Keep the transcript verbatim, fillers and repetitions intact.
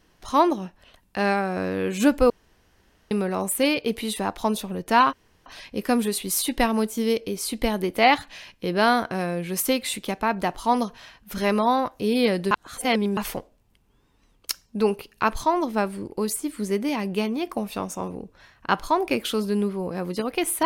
prendre, euh, je peux me lancer et puis je vais apprendre sur le tas. Et comme je suis super motivée et super déter, eh ben, euh, je sais que je suis capable d'apprendre vraiment et de passer à fond. Donc, apprendre va vous aussi vous aider à gagner confiance en vous, apprendre quelque chose de nouveau et à vous dire « Ok, ça,